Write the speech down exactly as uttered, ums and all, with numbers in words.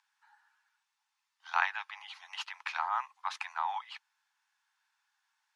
Leider bin ich mir nicht im Klaren, was genau ich